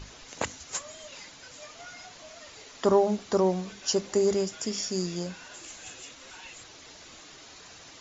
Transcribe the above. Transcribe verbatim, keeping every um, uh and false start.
трум трум четыре стихии